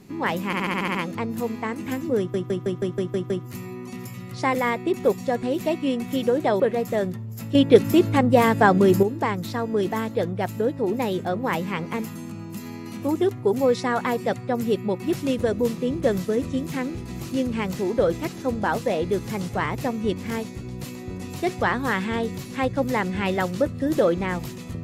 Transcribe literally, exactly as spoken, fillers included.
Ngoại hạng Anh hôm tám tháng mười. Salah tiếp tục cho thấy cái duyên khi đối đầu Brighton, khi trực tiếp tham gia vào mười bốn bàn sau mười ba trận gặp đối thủ này ở ngoại hạng Anh. Cú đúp của ngôi sao Ai Cập trong hiệp một giúp Liverpool tiến gần với chiến thắng, nhưng hàng thủ đội khách không bảo vệ được thành quả trong hiệp hai. Kết quả hòa hai hai không làm hài lòng bất cứ đội nào.